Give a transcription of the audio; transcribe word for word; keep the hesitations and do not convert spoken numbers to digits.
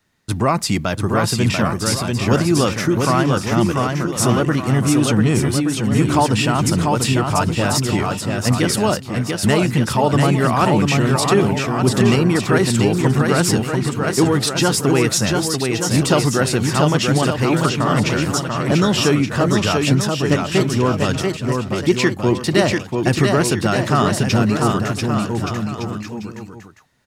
Is brought to you by Progressive Insurance. Progressive Insurance. Whether you love true crime or comedy, celebrity interviews or news, you call the shots on what's in your podcast queue. And guess what? Now you can call them on your auto insurance too with the Name Your Price tool from Progressive. It works just the way it sounds. You tell Progressive how much you want to pay for car insurance, and they'll show you coverage options that fit your budget. Get your quote today at progressive dot com to join the over.